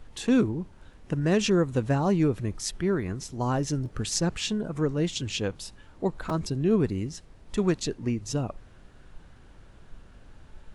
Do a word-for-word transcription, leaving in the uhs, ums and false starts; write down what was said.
Two, the measure of the value of an experience lies in the perception of relationships or continuities to which it leads up.